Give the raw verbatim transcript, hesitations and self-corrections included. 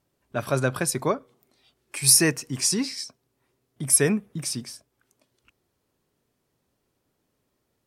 La phrase d'après, c'est quoi? Q sept X X, X N X X.